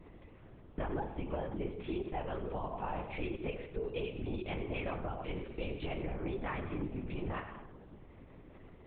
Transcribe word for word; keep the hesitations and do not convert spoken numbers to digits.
Number sequence is three seven four five three six two eight B and date of birth is fifth January nineteen fifty-nine.